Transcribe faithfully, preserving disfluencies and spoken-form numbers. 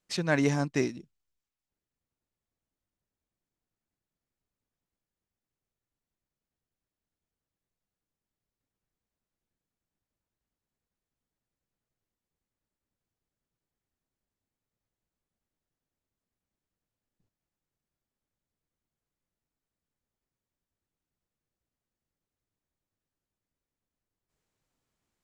Accionarías ante ello?